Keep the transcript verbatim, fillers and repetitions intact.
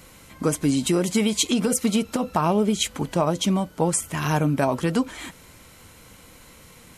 Gospođi Đurđević i gospođi Topalović putovat ćemo po starom Beogradu.